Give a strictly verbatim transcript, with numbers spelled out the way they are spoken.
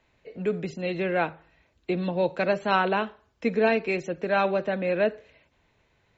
dubbisnee jirra. Dhimma hokkara saalaa Tigraay keessatti raawwatame irratti